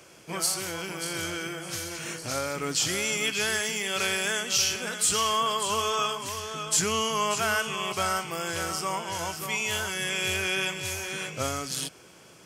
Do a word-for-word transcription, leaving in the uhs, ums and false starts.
هرچی غیرش تو تو قلبم اضافیه از